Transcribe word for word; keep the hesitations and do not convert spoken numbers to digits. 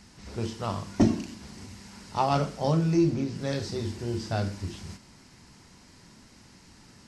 Krishna, our only business is to serve Krishna.